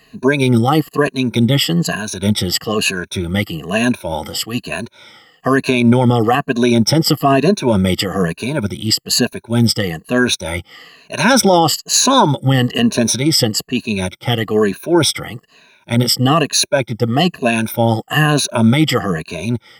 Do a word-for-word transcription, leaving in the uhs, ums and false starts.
bringing life-threatening conditions as it inches closer to making landfall this weekend. Hurricane Norma rapidly intensified into a major hurricane over the East Pacific Wednesday and Thursday. It has lost some wind intensity since peaking at Category four strength, and it's not expected to make landfall as a major hurricane